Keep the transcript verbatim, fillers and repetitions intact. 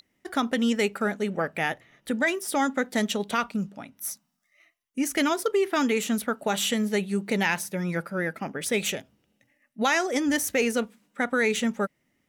the company they currently work at to brainstorm potential talking points. These can also be foundations for questions that you can ask during your career conversation. While in this phase of preparation for